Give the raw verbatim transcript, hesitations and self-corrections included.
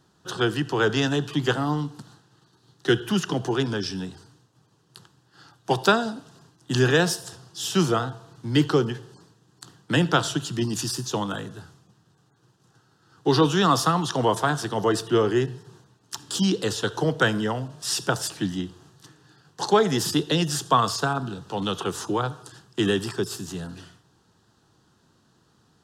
notre vie pourrait bien être plus grande que tout ce qu'on pourrait imaginer. Pourtant, il reste souvent méconnu, même par ceux qui bénéficient de son aide. Aujourd'hui, ensemble, ce qu'on va faire, c'est qu'on va explorer qui est ce compagnon si particulier. Pourquoi il est si indispensable pour notre foi et la vie quotidienne.